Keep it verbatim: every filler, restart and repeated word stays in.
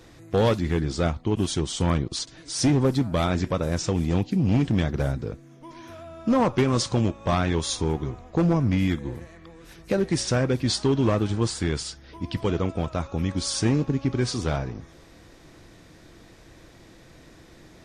Pode realizar todos os seus sonhos. Sirva de base para essa união que muito me agrada. Não apenas como pai ou sogro, como amigo. Quero que saiba que estou do lado de vocês e que poderão contar comigo sempre que precisarem.